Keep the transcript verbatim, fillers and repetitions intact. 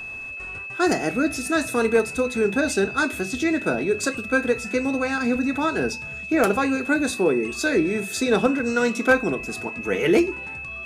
Hi there, Edwards. It's nice to finally be able to talk to you in person. I'm Professor Juniper. You accepted the Pokedex and came all the way out here with your partners. Here, I'll evaluate progress for you. So, you've seen one hundred ninety Pokemon up to this point. Really?